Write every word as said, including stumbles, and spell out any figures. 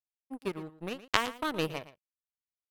के रूप में अल्फा में है।